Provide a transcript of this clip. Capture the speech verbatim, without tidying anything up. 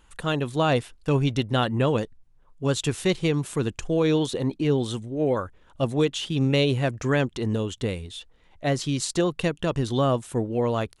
kind of life, though he did not know it, was to fit him for the toils and ills of war, of which he may have dreamt in those days, as he still kept up his love for warlike